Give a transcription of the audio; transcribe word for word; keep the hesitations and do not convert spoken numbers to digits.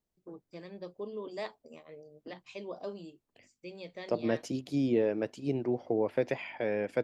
والكلام ده كله، لا يعني لا، حلوة قوي، بس دنيا طب ما تانية. تيجي ما تيجي نروح، هو فاتح فاتح